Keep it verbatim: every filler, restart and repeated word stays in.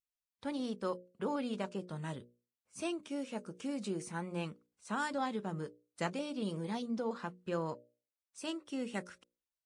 トニーとローリーだけとなる。せんきゅうひゃくきゅうじゅうさんねん、サードアルバム、ザ・デイリー・グラインドを発表。せんきゅうひゃく